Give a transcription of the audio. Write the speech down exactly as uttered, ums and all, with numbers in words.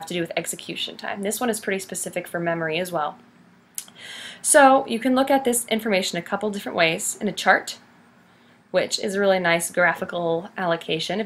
to do with execution time. This one is pretty specific for memory as well. So you can look at this information a couple different ways. In a chart, which is a really nice graphical allocation.